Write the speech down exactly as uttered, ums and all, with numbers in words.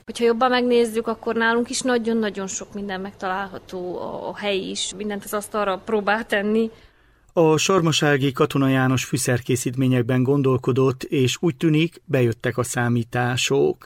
Hogyha jobban megnézzük, akkor nálunk is nagyon-nagyon sok minden megtalálható, a hely is, mindent az asztalra próbál tenni. A Sarmasági Katona János fűszerkészítményekben gondolkodott, és úgy tűnik, bejöttek a számítások.